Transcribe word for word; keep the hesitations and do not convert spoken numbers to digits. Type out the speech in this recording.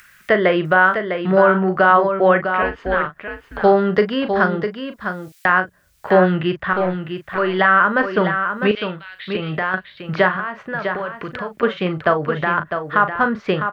ꯇ ꯂꯩꯕ ꯃꯣꯔꯃꯨꯒꯥꯎ ꯐꯣꯔꯇ꯭ꯔꯦꯁꯅ ꯈꯣꯡꯗꯒꯤ ꯐꯪꯗꯒꯤ ꯐꯪꯇꯥꯛ ꯈꯣꯡꯒꯤ ꯊꯥꯡꯒꯤ ꯀꯣꯏꯂꯥ ꯑꯃꯁꯨꯡ ꯃꯤꯁꯤꯡꯗ ꯖꯍꯥꯖꯅ ꯄꯣꯠ ꯄꯨꯊꯣꯛ ꯄꯨꯁꯤꯟ ꯇꯧꯕꯗ ꯍꯥꯞꯐꯝꯁꯤꯡ